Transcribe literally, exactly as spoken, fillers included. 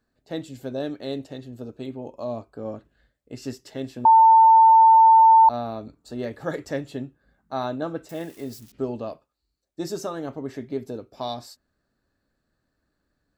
Tension for them and tension for the people. Oh, God. It's just tension. Um, so, yeah, great tension. Uh, number ten is build-up. This is something I probably should give to the past